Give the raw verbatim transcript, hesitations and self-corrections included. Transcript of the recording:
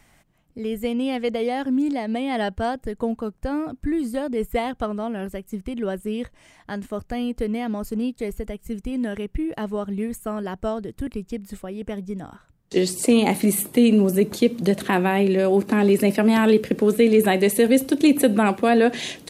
Les aînés avaient d'ailleurs mis la main à la pâte, concoctant plusieurs desserts pendant leurs activités de loisirs. Anne Fortin tenait à mentionner que cette activité n'aurait pu avoir lieu sans l'apport de toute l'équipe du foyer Périgueux-Nord. Je tiens à féliciter nos équipes de travail, là, autant les infirmières, les préposés, les aides de service, tous les types d'emplois, là,